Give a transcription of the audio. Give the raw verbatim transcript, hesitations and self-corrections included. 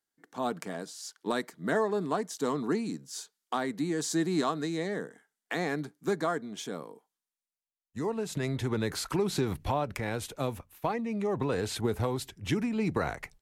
Podcasts like Marilyn Lightstone Reads, Idea City on the Air, and The Garden Show. You're listening to an exclusive podcast of Finding Your Bliss with host Judy Liebrack.